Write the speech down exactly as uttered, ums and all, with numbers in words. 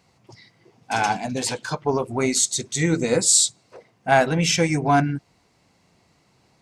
Uh, and there's a couple of ways to do this. Uh, let me show you one